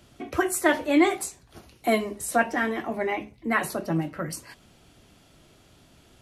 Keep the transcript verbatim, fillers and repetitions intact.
Put stuff in it and slept on it overnight. Not slept on my purse.